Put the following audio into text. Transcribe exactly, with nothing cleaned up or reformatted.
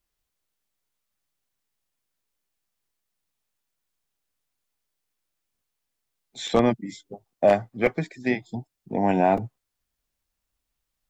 Sonambisco. É, já pesquisei aqui, dei uma olhada.